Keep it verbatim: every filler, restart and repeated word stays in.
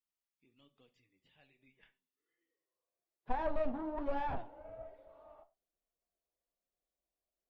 You've not gotten it. Hallelujah. Hallelujah.